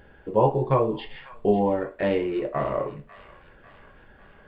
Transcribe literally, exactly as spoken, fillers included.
vocal coach or a um,